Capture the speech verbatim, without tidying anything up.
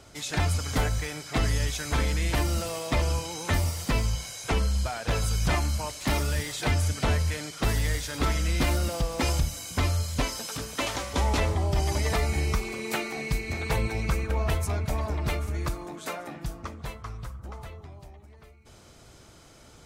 Step back in creation, reading low. But it's a dumb population. Step back in creation, reading low. Oh yeah, what's a confusion?